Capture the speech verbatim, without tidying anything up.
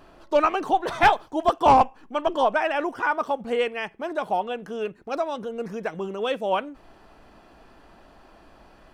ตัวนั้นมันครบแล้วกูประกอบมันประกอบได้แล้วลูกค้ามาคอมเพลนไงแม่งจะขอเงินคืนมันก็ต้องเอาเงินคืนจากมึงนะเว้ยฝน